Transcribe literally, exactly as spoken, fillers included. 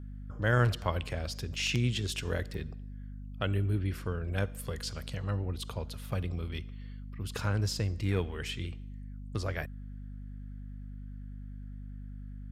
Maron's podcast, and she just directed a new movie for Netflix, and I can't remember what it's called. It's a fighting movie, but it was kind of the same deal where she was like, I